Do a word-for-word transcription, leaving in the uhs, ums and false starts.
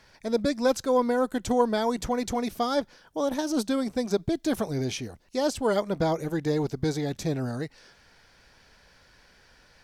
And the big Let's Go America Tour Maui twenty twenty-five, well, it has us doing things a bit differently this year. Yes, we're out and about every day with a busy itinerary,